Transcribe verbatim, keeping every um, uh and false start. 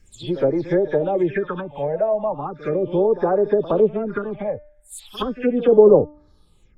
કરી છે તેના વિશે તમે કોયડાઓમાં વાત કરો છો ત્યારે તે પરેશાન કરે છે. સ્પષ્ટ રીતે બોલો.